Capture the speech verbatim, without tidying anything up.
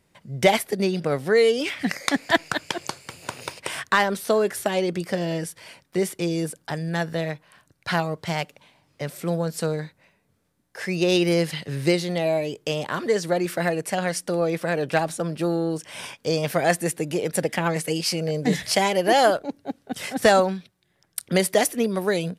Destiny Marie. I am so excited because this is another Power Pack influencer, creative, visionary, and I'm just ready for her to tell her story, for her to drop some jewels, and for us just to get into the conversation and just chat it up. So, Miss Destiny Marie